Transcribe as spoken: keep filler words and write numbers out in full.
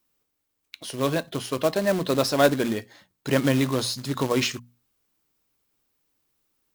su, to, su Tottenhamu, tada savaitgalį Premier lygos dvikova išvyko